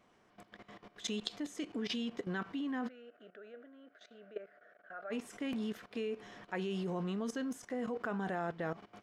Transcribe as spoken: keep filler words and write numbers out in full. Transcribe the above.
Přijďte si užít napínavý i dojemný příběh havajské dívky a jejího mimozemského kamaráda.